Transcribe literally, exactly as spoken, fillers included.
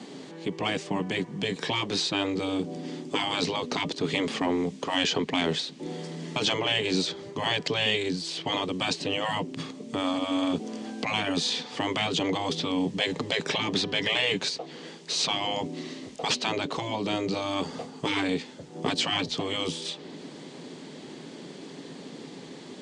He played for big, big clubs, and uh, I always look up to him from Croatian players. Belgium league is a great league, it's one of the best in Europe. Uh, players from Belgium goes to big, big clubs, big leagues. So I stand the cold, and uh, I, I try to use